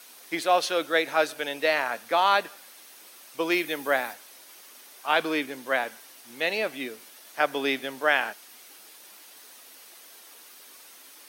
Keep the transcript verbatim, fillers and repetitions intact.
He's also a great husband and dad. God believed in Brad. I believed in Brad. Many of you have believed in Brad.